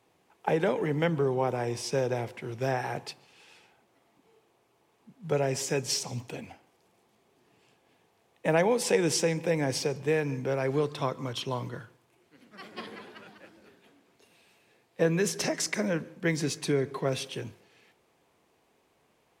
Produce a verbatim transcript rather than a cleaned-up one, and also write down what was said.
I don't remember what I said after that, but I said something. And I won't say the same thing I said then, but I will talk much longer. And this text kind of brings us to a question.